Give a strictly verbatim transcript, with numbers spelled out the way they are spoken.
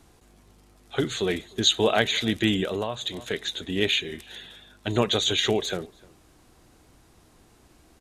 Hopefully, this will actually be a lasting fix to the issue, and not just a short-term